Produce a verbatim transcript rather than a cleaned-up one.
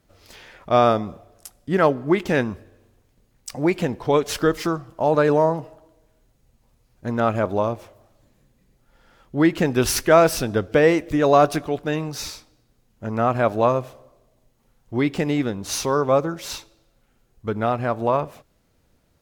Um, you know, we can we can quote Scripture all day long and not have love. We can discuss and debate theological things and not have love. We can even serve others but not have love.